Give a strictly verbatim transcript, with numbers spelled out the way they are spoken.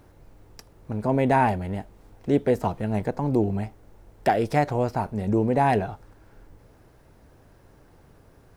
มันก็ไม่ได้ไหมเนี่ยรีบไปสอบยังไงก็ต้องดูไหมกับไอ้แค่โทรศัพท์เนี่ยดูไม่ได้เหรอ